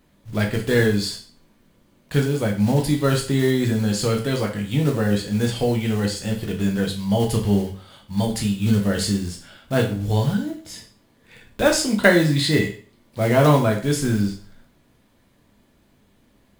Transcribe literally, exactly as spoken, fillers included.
like if there's, because there's like multiverse theories, and there's, so if there's like a universe and this whole universe is infinite, but then there's multiple multi-universes, like what? That's some crazy shit. Like I don't like, this is,